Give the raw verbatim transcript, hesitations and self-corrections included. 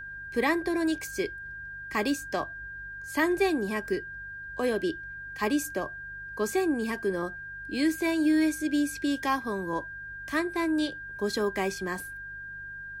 プラントロニクス、カリストさんぜんにひゃくおよびカリストごせんにひゃくの有線 ユーエスビー スピーカーフォンを簡単にご紹介します。